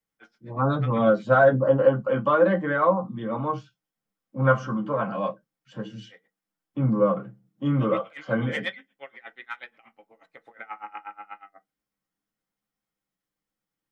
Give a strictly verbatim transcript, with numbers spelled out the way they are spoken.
Jugadas nuevas. O sea, el, el- el padre ha creado, digamos, un absoluto ganador. O sea, eso es indudable. Indudable. O sea, el- Porque al final él tampoco es que fuera